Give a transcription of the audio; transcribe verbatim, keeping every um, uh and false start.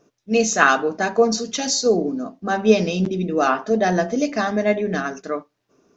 Ne sabota con successo uno, ma viene individuato dalla telecamera di un altro.